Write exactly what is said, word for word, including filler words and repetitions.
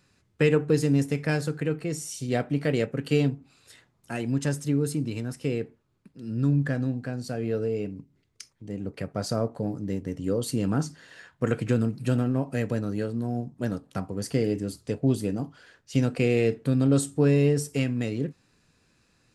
Pero pues en este caso creo que sí aplicaría porque hay muchas tribus indígenas que nunca, nunca han sabido de, de lo que ha pasado con, de, de Dios y demás, por lo que yo no, yo no, no eh, bueno, Dios no, bueno, tampoco es que Dios te juzgue, ¿no? Sino que tú no los puedes eh, medir